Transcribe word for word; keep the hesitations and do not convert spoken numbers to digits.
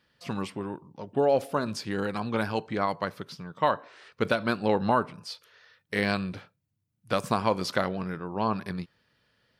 customers, we're, we're all friends here, and I'm going to help you out by fixing your car. But that meant lower margins. And that's not how this guy wanted to run. And